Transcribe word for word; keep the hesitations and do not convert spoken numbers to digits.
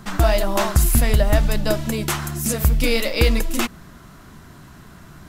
Bij de hand, velen hebben dat niet. Ze verkeren in de knie.